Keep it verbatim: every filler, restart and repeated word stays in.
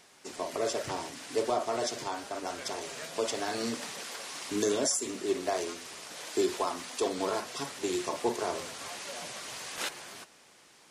ของพระราชทานเรียกว่าพระราชทานกำลังใจเพราะฉะนั้นเหนือสิ่งอื่นใดคือความจงรักภักดีของพวกเรา